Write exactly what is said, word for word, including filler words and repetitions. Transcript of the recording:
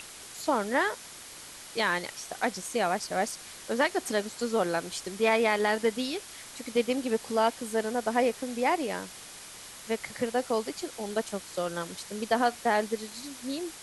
Sonra yani işte acısı yavaş yavaş. Özellikle tragüste zorlanmıştım. Diğer yerlerde değil. Çünkü dediğim gibi kulağı kızlarına daha yakın bir yer ya. Ve kıkırdak olduğu için onda çok zorlanmıştım. Bir daha deldirici miyim